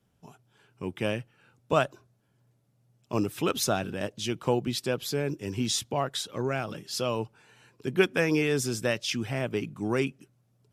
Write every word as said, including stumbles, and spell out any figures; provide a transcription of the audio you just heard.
Okay? But on the flip side of that, Jacoby steps in and he sparks a rally. So the good thing is, is that you have a great